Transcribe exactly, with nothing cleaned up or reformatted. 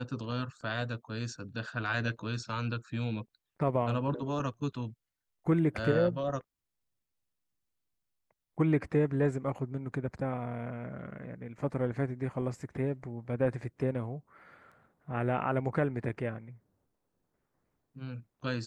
تتغير في عادة كويسة، تدخل عادة كويسة عندك في يومك. أنا طبعا. برضو بقرأ كتب. كل أه كتاب بقرأ. كل كتاب لازم اخد منه كده بتاع، يعني الفترة اللي فاتت دي خلصت كتاب وبدأت في التاني اهو، على على مكالمتك يعني. مم. كويس.